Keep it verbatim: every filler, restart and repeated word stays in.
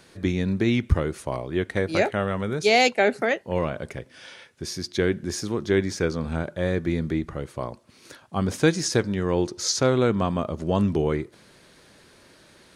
B and B profile. You okay if yep. I carry on with this? Yeah, go for it. All right, okay. This is Jo- This is what Jodie says on her Airbnb profile. I'm a thirty-seven-year-old solo mama of one boy.